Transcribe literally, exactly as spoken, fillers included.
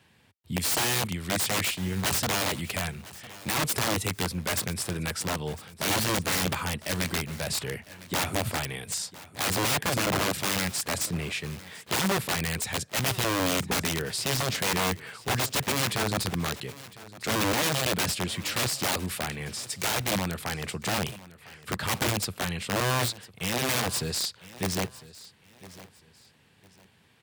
You've saved, you've researched, and you've invested all that you can. Now it's time to take those investments to the next level by using the brand behind every great investor, Yahoo Finance. As America's number one finance destination, Yahoo Finance has everything you need, whether you're a seasoned trader or just dipping your toes into the market. Join the millions of investors who trust Yahoo Finance to guide them on their financial journey. For comprehensive financial news and analysis, visit